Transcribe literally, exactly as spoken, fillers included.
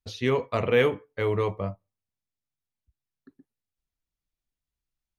arreu Europa.